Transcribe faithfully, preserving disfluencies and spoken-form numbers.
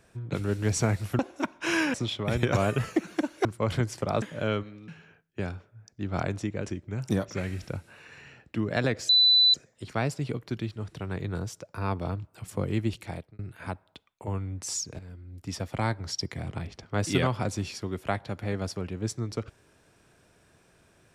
Dann würden wir sagen, fünf Schweinebein. Ja. Vorstellungsphrasen. Ähm, ja, lieber einzig als Sieg, ne? Ja. Sage ich da. Du, Alex, ich weiß nicht, ob du dich noch dran erinnerst, aber vor Ewigkeiten hat uns ähm, dieser Fragensticker erreicht. Weißt ja. du noch, als ich so gefragt habe, hey, was wollt ihr wissen und so?